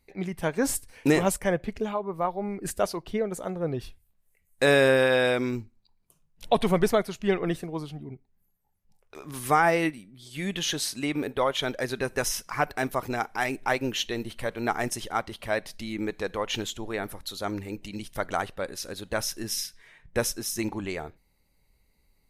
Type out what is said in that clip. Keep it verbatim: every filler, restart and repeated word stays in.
Militarist, nee. Du hast keine Pickelhaube, warum ist das okay und das andere nicht? Ähm... Otto von Bismarck zu spielen und nicht den russischen Juden. Weil jüdisches Leben in Deutschland, also das, das hat einfach eine Eigenständigkeit und eine Einzigartigkeit, die mit der deutschen Historie einfach zusammenhängt, die nicht vergleichbar ist. Also das ist, das ist singulär.